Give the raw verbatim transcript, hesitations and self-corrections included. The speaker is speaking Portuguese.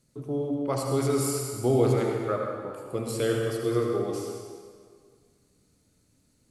para as coisas boas, né? Pra, quando serve para as coisas boas.